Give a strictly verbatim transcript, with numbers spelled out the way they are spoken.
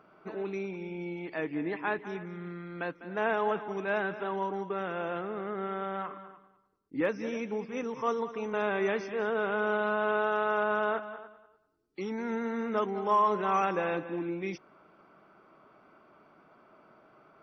أولي أجنحة مثنى وثلاث ورباع يزيد في الخلق ما يشاء إن الله على كل شيء